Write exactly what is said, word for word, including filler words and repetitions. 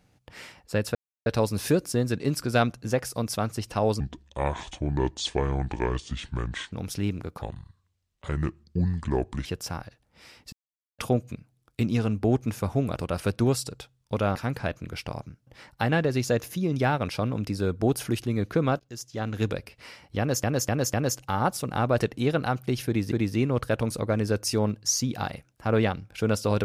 Seit zweitausendvierzehn sind insgesamt sechsundzwanzigtausendachthundertzweiunddreißig Menschen ums Leben gekommen. Eine unglaubliche Zahl. Sie sind ertrunken, in ihren Booten verhungert oder verdurstet oder Krankheiten gestorben. Einer, der sich seit vielen Jahren schon um diese Bootsflüchtlinge kümmert, ist Jan Ribbeck. Jan ist, Jan ist, Jan ist, Jan ist Arzt und arbeitet ehrenamtlich für die, für die Seenotrettungsorganisation Sea Eye. Hallo Jan, schön, dass du heute